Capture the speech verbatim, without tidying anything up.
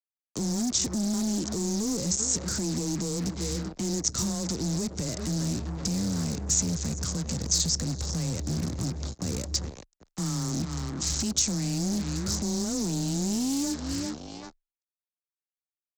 Lunch Money Lewis created, and it's called Whip It, and I dare I see if I click it, it's just going to play it, and I don't want to play it. Um, featuring Chloe